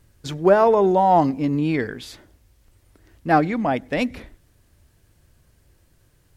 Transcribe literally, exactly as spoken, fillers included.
is well along in years. Now you might think,